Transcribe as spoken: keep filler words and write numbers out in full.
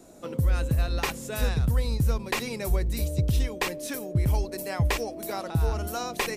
On the Browns of L I Sound. To the greens of Medina where D C Q and two. We holding down fort. We got a quarter love. Stay